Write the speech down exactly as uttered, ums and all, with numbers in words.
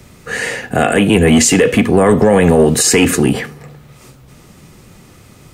Uh, you know, you see that people are growing old safely.